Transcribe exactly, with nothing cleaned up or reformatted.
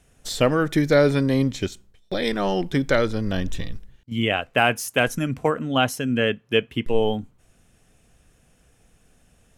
Summer of two thousand nine, just plain old two thousand nineteen. Yeah, that's that's an important lesson that that people